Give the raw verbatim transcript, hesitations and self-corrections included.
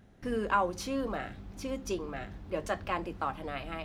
คือเอาชื่อมาชื่อจริงมาเดี๋ยวจัดการติดต่อทนายให้